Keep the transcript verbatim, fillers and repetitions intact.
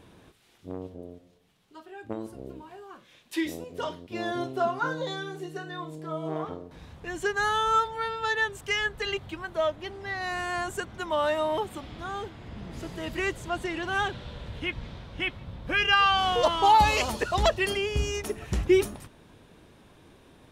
Da får jeg god søk til meg, da. Tusen takk, Tamar. Jeg synes jeg noen skal ha. Så da må jeg bare ønske til lykke med dagen med syttende mai og sånt da. Så det, Fritz, hva sier du da? Hipp, hipp, hurra! Oi, det var det lyd! Hipp,